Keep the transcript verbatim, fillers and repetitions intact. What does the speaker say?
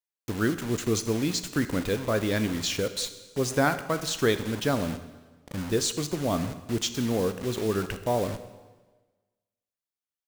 The route which was the least frequented by the enemy's ships was that by the Strait of Magellan, and this was the one which de Noort was ordered to follow.